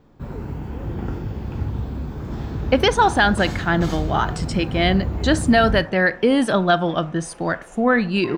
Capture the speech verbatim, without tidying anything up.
If this all sounds like kind of a lot to take in, just know that there is a level of this sport for you.